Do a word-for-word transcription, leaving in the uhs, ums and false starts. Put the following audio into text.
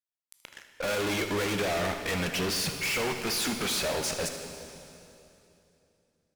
Early radar images showed the supercells as